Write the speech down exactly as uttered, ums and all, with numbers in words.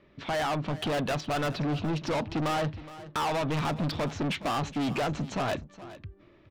Feierabendverkehr, das war natürlich nicht so optimal, aber wir hatten trotzdem Spaß die ganze Zeit.